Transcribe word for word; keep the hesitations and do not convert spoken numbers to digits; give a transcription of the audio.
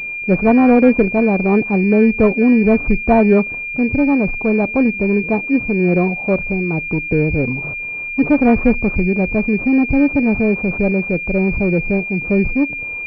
Los ganadores del galardón al mérito universitario se entrega a la Escuela Politécnica Ingeniero Jorge Matute Remos. Muchas gracias por seguir la transmisión a través de las redes sociales de Trenza U D C en Facebook